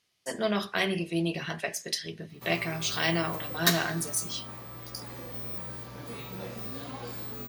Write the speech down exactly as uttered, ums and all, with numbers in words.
sind nur noch einige wenige Handwerksbetriebe wie Bäcker, Schreiner oder Maler ansässig.